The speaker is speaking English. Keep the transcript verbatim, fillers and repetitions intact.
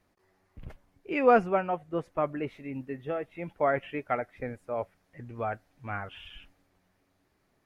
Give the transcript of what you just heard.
He was one of those published in the Joachim Poetry collections of Edvard Munch.